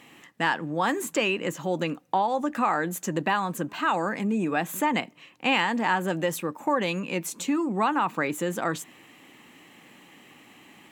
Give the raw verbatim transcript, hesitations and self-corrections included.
That one state is holding all the cards to the balance of power in the U S Senate. And as of this recording, its two runoff races are